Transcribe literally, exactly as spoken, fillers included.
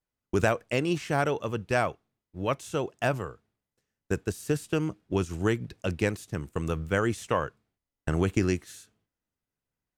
without any shadow of a doubt whatsoever that the system was rigged against him from the very start. And WikiLeaks